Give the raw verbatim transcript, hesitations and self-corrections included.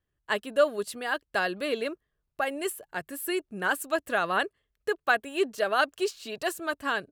اکہ دۄہ وُچھ مےٚ اکھ طٲلب علم پنٛنس اتھٕ سۭتۍ نس وۄتھراوان تہٕ پتہٕ یہِ جواب کس شیٹس متھان۔